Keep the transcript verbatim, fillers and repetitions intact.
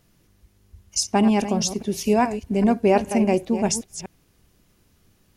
Espainiar konstituzioak denok behartzen gaitu gaztetzera.